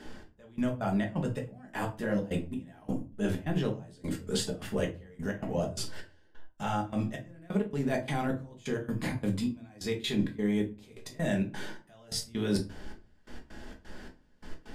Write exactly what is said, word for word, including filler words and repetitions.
that we know about now, but they weren't out there like, you know, evangelizing for this stuff like Cary Grant was. Um, and then inevitably that counterculture kind of demonization period kicked in. L S D was